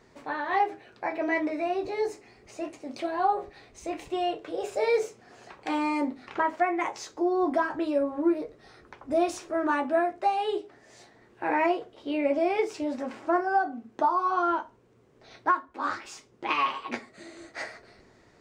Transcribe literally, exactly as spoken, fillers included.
Five recommended ages, six to twelve, sixty-eight pieces. And my friend at school got me a re this for my birthday. Alright, here it is. Here's the front of the box, not box, bag.